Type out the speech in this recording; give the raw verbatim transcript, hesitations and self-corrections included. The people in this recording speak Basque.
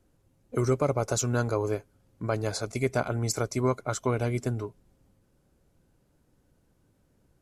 Europar Batasunean gaude, baina zatiketa administratiboak asko eragiten du.